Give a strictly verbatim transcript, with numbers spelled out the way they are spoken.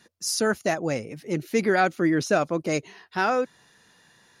surf that wave and figure out for yourself, okay, how